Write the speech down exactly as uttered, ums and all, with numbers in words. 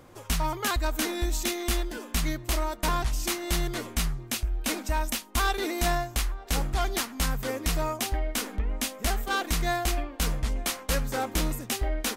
Omega Vision, Keep Production, King Just Marie, Otonya Mavenito, Yefarike, Ebza Buzi.